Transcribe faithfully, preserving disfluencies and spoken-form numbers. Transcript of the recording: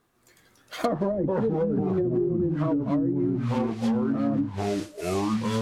All right, good evening, everyone, and how are you? How are you? Um, how are you?